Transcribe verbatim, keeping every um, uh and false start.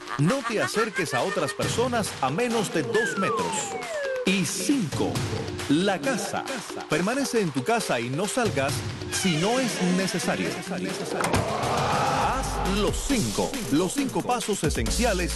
No te acerques a otras personas a menos de dos metros. Y cinco. La casa. Permanece en tu casa y no salgas si no es necesario. Haz los cinco. Los cinco pasos esenciales